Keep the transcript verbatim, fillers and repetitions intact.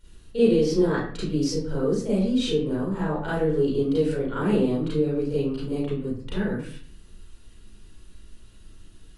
It is not to be supposed that he should know how utterly indifferent I am to everything connected with turf.